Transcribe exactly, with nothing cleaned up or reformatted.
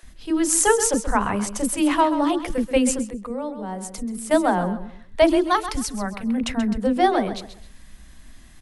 He was so surprised to see how like the face of the girl was to Masilo that he left his work and returned to the village.